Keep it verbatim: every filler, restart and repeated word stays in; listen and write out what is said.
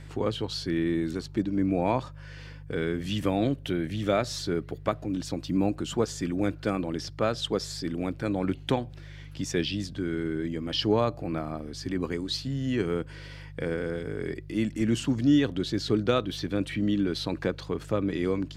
fois sur ces aspects de mémoire euh, vivante, vivace, pour pas qu'on ait le sentiment que soit c'est lointain dans l'espace, soit c'est lointain dans le temps, qu'il s'agisse de Yom HaShoah qu'on a célébré aussi, euh, euh, et, et le souvenir de ces soldats, de ces vingt-huit mille cent quatre femmes et hommes qui